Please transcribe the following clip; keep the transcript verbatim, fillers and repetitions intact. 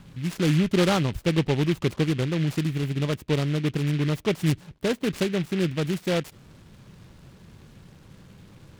W Wiśle jutro rano. Z tego powodu skoczkowie będą musieli zrezygnować z porannego treningu na skoczni. Testy przejdą w sumie dwadzieścia...